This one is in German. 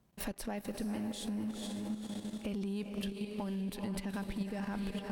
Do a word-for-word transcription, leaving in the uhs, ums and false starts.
verzweifelte Menschen erlebt und in Therapie gehabt.